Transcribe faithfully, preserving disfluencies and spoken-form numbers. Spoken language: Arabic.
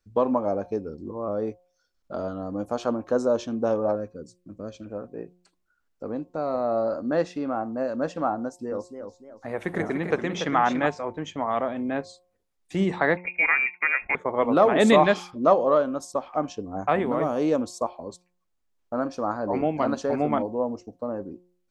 بتبرمج على كده، اللي هو ايه، انا ما ينفعش اعمل كذا عشان ده هيقول عليا كذا، ما ينفعش مش عارف ايه. طب انت ماشي مع الناس، ماشي مع الناس ليه اصلا؟ هي فكره ان انت تمشي مع الناس او تمشي مع اراء الناس في حاجات غلط، لو مع ان صح الناس لو اراء الناس صح امشي معاها، ايوه انما ايوه هي مش صح اصلا، انا امشي معاها ليه؟ عموما انا شايف عموما الموضوع مش مقتنع بيه.